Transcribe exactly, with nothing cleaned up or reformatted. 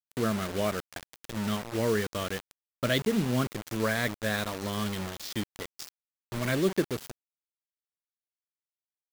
where my water at and not worry about it. But I didn't want to drag that along in my suitcase. And when I looked at the